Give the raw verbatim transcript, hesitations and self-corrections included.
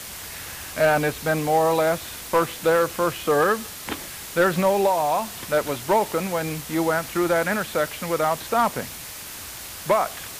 And it's been more or less first there, first served. There's no law that was broken when you went through that intersection without stopping. But